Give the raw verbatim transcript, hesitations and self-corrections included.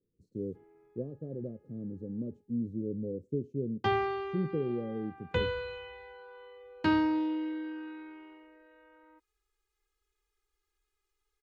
rock auto dot com is a much easier, more efficient, cheaper way to take.